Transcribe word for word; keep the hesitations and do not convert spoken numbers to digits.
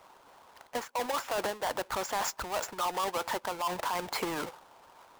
It's almost certain that the process towards normal will take a long time too.